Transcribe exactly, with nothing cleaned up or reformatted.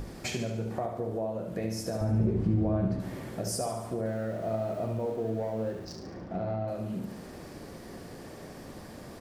of the proper wallet based on if you want a software, uh, a mobile wallet, um,